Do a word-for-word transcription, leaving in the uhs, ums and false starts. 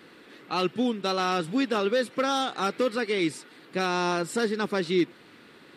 al punt de les vuit del vespre. A tots aquells que s'hagin afegit